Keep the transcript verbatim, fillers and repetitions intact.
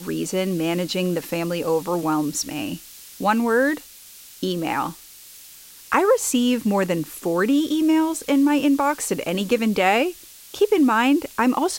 reason managing the family overwhelms me. One word, email. I receive more than forty emails in my inbox at any given day. Keep in mind, I'm also